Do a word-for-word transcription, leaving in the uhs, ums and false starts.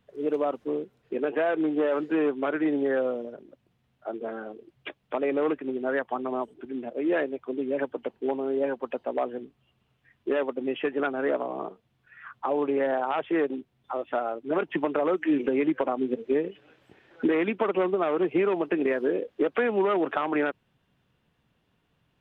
எதிர்பார்ப்பு என்னக்கா நீங்க வந்து மறுபடியும் நீங்க அந்த பழைய லெவலுக்கு நீங்க நிறைய பண்ணணும் அப்படின்னு நிறைய எனக்கு வந்து ஏகப்பட்ட போனு ஏகப்பட்ட தபால்கள் ஏகப்பட்ட மெசேஜ் எல்லாம் நிறைய வரும். அவருடைய ஆசையை நிவர்த்தி பண்ற அளவுக்கு இந்த எலிப்படம் அமைஞ்சிருக்கு. இந்த எலிப்படத்துல வந்து நான் ஒரு ஹீரோ மட்டும் கிடையாது, எப்பயும் முழுவதும் ஒரு காமெடியா